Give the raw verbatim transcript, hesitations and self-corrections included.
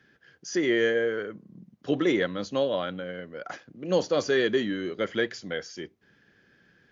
se problemen snarare än... Någonstans är det ju reflexmässigt